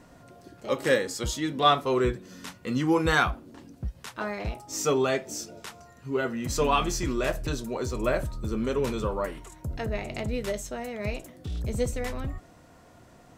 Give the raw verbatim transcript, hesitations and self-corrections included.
Okay, so she is blindfolded, and you will now All right. select whoever you. So obviously left is one is a left, there's a middle, and there's a right. Okay, I do this way, right? Is this the right one?